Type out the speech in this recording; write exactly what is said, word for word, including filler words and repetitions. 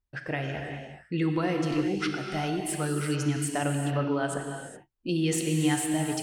В краях любая деревушка таит свою жизнь от стороннего глаза. И если не оставить